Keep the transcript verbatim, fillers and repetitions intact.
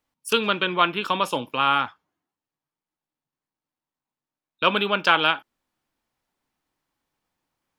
ซึ่งมันเป็นวันที่เขามาส่งปลาแล้ววันนี้วันจันทร์ละ